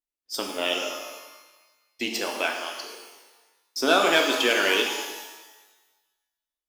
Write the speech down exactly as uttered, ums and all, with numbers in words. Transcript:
some of that uh, detail back onto it. So now that we have this generated,